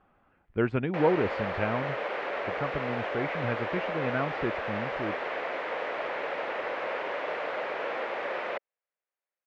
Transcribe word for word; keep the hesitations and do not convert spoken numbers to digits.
There's a new WOTUS in town. The Trump administration has officially announced its plans to